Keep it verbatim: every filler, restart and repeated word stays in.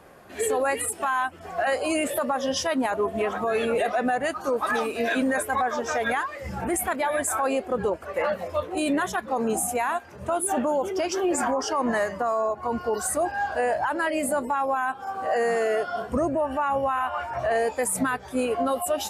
sołectwa i stowarzyszenia również, bo i emerytów i, i inne stowarzyszenia wystawiały swoje produkty. I nasza komisja, to co było wcześniej zgłoszone do konkursu, analizowała, próbowała te smaki, no coś